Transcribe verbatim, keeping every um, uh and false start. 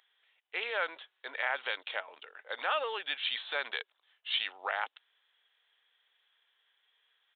and an advent calendar. And not only did she send it, she wrapped